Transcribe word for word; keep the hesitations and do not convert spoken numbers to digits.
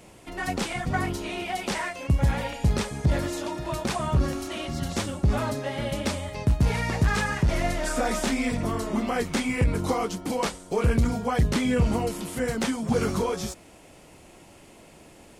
Sightseeing, we might be in the quadruport or the new white B M home from FAMU with a gorgeous